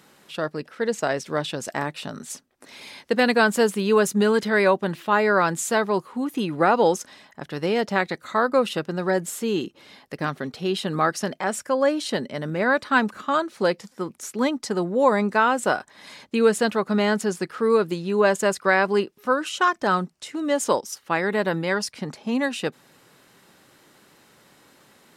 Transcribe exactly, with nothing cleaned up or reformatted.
sharply criticized Russia's actions. The Pentagon says the U S military opened fire on several Houthi rebels after they attacked a cargo ship in the Red Sea. The confrontation marks an escalation in a maritime conflict that's linked to the war in Gaza. The U S Central Command says the crew of the U S S Gravely first shot down two missiles fired at a Maersk container ship